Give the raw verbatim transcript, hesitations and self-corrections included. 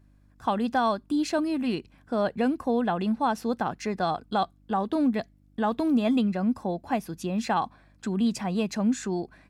考虑到低生育率和人口老龄化所导致的劳劳动人劳动年龄人口快速减少，主力产业成熟，